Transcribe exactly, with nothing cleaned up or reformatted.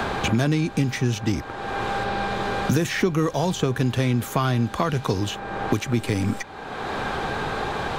many inches deep. This sugar also contained fine particles which became